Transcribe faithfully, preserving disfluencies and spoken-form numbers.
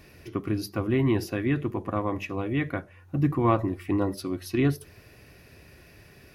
что предоставление Совету по правам человека адекватных финансовых средств